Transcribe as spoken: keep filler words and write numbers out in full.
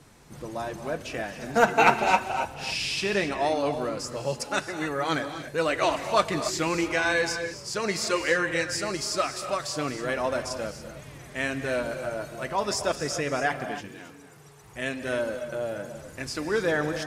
The live web chat, and they were just shitting all over us the whole time we were on it. They're like, oh, fucking Sony guys. Sony's so arrogant. Sony sucks. Fuck Sony, right? All that stuff. And uh, uh, like all the stuff they say about Activision now. And, uh, uh, and so we're there, and we're just